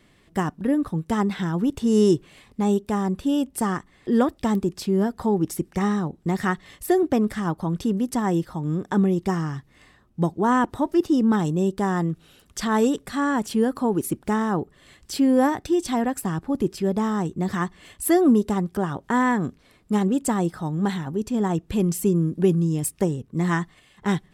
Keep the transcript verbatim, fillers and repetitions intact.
กับเรื่องของการหาวิธีในการที่จะลดการติดเชื้อโควิด สิบเก้า นะคะซึ่งเป็นข่าวของทีมวิจัยของอเมริกาบอกว่าพบวิธีใหม่ในการใช้ฆ่าเชื้อโควิด สิบเก้า เชื้อที่ใช้รักษาผู้ติดเชื้อได้นะคะซึ่งมีการกล่าวอ้างงานวิจัยของมหาวิทยาลัยเพนซิลเวเนียสเตทนะคะอ่ะ